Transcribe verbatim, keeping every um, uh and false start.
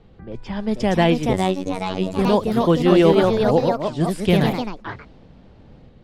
めちゃめちゃ大事です。相手の自己重要感を傷つけない。